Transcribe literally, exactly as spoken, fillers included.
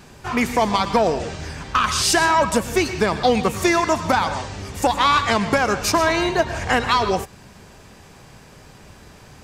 me from my goal. I shall defeat them on the field of battle, for I am better trained and I will